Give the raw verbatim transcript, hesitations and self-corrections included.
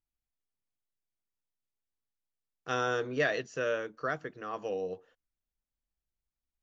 Um, yeah, it's a graphic novel